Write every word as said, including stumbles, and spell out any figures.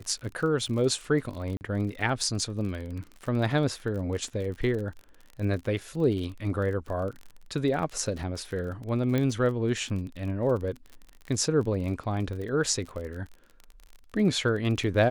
occurs most frequently during the absence of the moon from the hemisphere in which they appear, and that they flee, in greater part, to the opposite hemisphere when the moon's revolution in an orbit considerably inclined to the Earth's equator brings her into that